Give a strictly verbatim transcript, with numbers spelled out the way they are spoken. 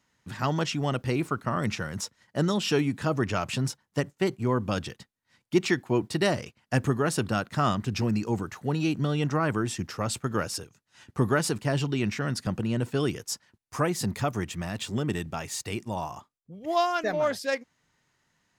how much you want to pay for car insurance, and they'll show you coverage options that fit your budget. Get your quote today at Progressive dot com to join the over twenty-eight million drivers who trust Progressive. Progressive Casualty Insurance Company and Affiliates. Price and coverage match limited by state law. One Semi. more segment.